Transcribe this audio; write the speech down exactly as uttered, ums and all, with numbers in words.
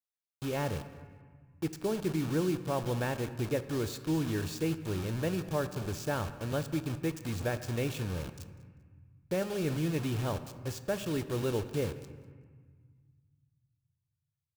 He added, "It's going to be really problematic to get through a school year safely in many parts of the South unless we can fix these vaccination rates. Family immunity helps, especially for little kids.